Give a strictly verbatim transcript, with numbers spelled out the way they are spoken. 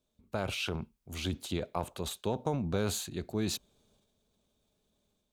першим в житті автостопом без якоїсь